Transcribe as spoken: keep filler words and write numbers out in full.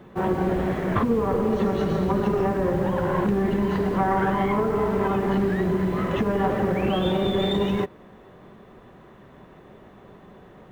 pool our resources and work together. We were doing some environmental work and we wanted to join up with uh,